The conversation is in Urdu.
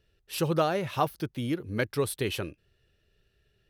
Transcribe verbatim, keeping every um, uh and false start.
شہدائے ہفت تیر میٹرو اسٹیشن